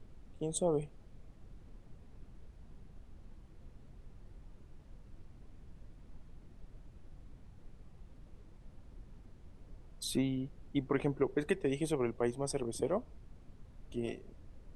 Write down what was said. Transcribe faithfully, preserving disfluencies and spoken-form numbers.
quién sabe. Sí, y por ejemplo, ¿ves que te dije sobre el país más cervecero? Que